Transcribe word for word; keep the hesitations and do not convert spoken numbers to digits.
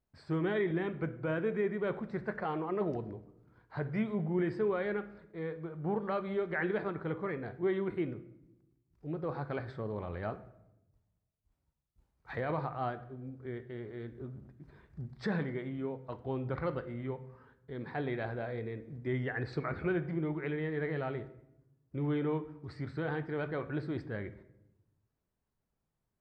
Somaliland badbaadadeedii baa ku jirta kaanu anagu wadno haddii uu guuleysan waayana buurdhaab iyo gacan libax baan kala koraynaa weeye wixiinu ummadda waxaa kala xishooda walaalayaal waxyaabaha aad jahliga iyo aqoon darrada iyo maxaa la yiraahdaa dee yacni sumcad xumada dib inoogu celinayaan inaga ilaaliya nin weynoo wasiir soo ahaan jiray halkaa wuxuu la soo istaagay